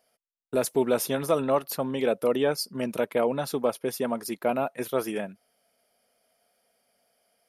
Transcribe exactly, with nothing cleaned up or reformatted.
Les poblacions del nord són migratòries mentre que una subespècie mexicana és resident.